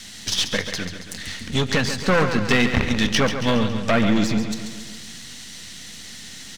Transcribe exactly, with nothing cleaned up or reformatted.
spectrum. You can store the data in the job mode by using